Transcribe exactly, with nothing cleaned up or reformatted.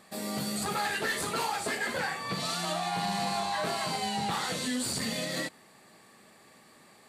Somebody make some noise in the back. Oh, are you serious?